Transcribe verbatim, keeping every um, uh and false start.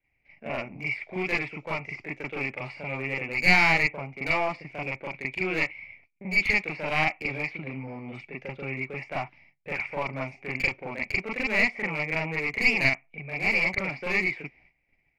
uh, discutere su quanti spettatori possano vedere le gare, quanti no, se fare le porte chiuse. Di certo sarà il resto del mondo spettatori di questa performance del Giappone, che potrebbe essere una grande vetrina e magari anche una storia di successo.